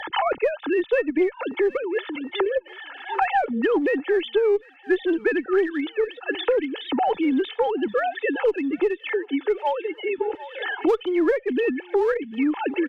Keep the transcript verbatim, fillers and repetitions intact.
the podcast they say to be under by listening to it. I have no mentor, so this has been a great resource. I'm starting a small game this fall in Nebraska and hoping to get a turkey for the holiday table. What can you recommend for a new hunter?